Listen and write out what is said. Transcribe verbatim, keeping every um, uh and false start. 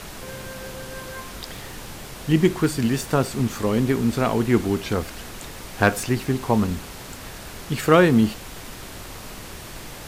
Liebe Cursilistas und Freunde unserer Audiobotschaft, herzlich willkommen. Ich freue mich,